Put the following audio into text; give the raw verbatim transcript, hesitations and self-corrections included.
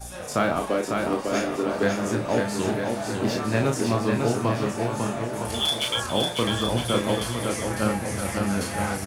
Zeitarbeit, Zeitarbeit, werden sind auch so. Ich nenne das immer so, auch bei unserer Aufgabe, auch